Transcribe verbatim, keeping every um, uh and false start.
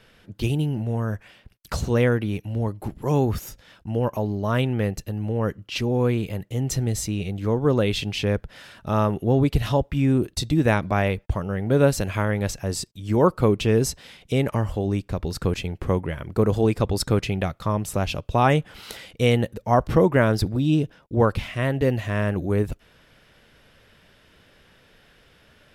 gaining more clarity, more growth, more alignment, and more joy and intimacy in your relationship, um, well, we can help you to do that by partnering with us and hiring us as your coaches in our Holy Couples Coaching program. Go to holy couples coaching dot com slash apply. In our programs, we work hand in hand with